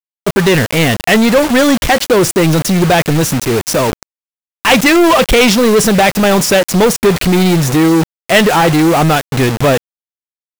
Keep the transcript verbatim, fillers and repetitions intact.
for dinner, and and you don't really catch those things until you go back and listen to it. So I do occasionally listen back to my own sets. Most good comedians do, and I do. I'm not good, but